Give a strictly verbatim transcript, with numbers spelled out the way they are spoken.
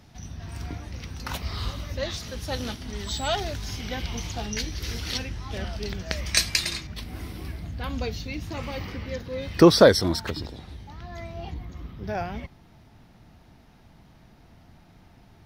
Знаешь, специально приезжают, сидят под скамеечке, смотрят, какая прелесть. Там большие собачки бегают. Ты у Сайсона сказал? Да.